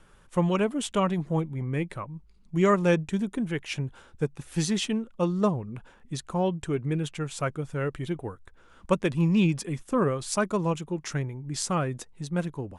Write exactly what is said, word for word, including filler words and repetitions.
From whatever starting point we may come, we are led to the conviction that the physician alone is called to administer psychotherapeutic work, but that he needs a thorough psychological training besides his medical one.